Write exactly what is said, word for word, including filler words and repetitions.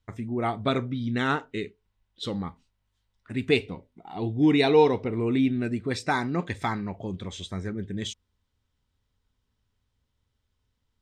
una figura barbina e insomma, ripeto, auguri a loro per l'all-in di quest'anno che fanno contro sostanzialmente nessuno.